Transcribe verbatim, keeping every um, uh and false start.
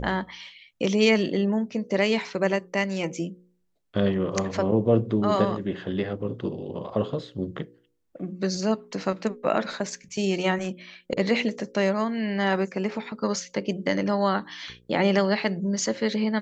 آه اللي هي اللي ممكن تريح في بلد تانية دي. ايوه اه، ف ما هو برضو ده اللي اه بيخليها برضو ارخص ممكن. بالظبط، فبتبقى أرخص كتير يعني. رحلة الطيران بتكلفه حاجة بسيطة جدا، اللي هو يعني لو واحد مسافر هنا